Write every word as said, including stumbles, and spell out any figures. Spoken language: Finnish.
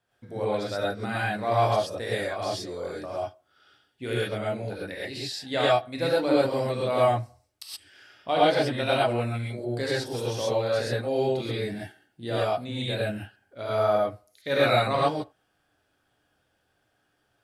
puolesta, että mä en rahasta tee asioita, joita mä muuten tekis. Ja mitä tulee tuohon tota, aikaisemmin tänä vuonna niin keskustelussa olleeseen Outlin ja niiden ää, erään rahoittamiseen,